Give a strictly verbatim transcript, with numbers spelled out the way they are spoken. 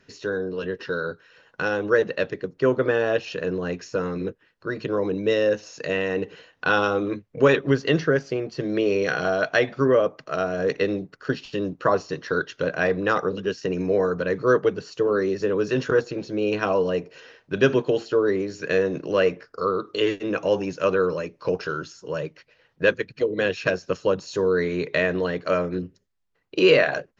Eastern literature. Um, read the Epic of Gilgamesh and like some Greek and Roman myths. And um, what was interesting to me, uh, I grew up uh, in Christian Protestant church, but I'm not religious anymore. But I grew up with the stories, and it was interesting to me how like the biblical stories and like are in all these other like cultures. Like the Epic of Gilgamesh has the flood story, and like um yeah,